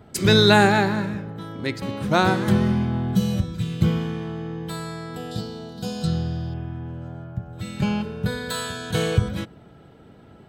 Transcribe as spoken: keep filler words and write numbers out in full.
Makes me laugh, makes me cry.